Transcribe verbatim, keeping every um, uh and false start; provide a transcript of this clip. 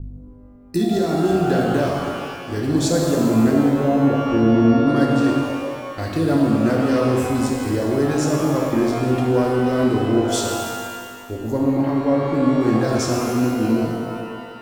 Idi Amin Dada yali musajja munnayuganda omumagye ate era munnabyabufuzi eyaweerezako nga pulezidenti wa Uganda owookusatu okuva mu mwaka gwa lukumi lwenda nsanvu mu gumu